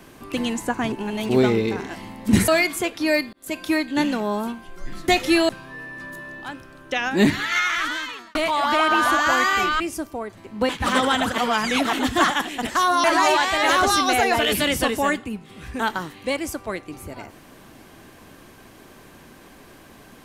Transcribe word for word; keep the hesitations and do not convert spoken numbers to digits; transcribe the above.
tingin sa kanya ng ibang tao. Word secured, secured na no? Secure. Very supportive. Very supportive. But nakawa na sa kawa. Nakawa talaga si Mel. Sorry, sorry, sorry. Supportive. Very supportive si Red.